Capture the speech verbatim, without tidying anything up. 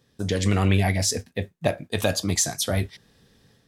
the judgment on me, I guess, if if that if that makes sense, right?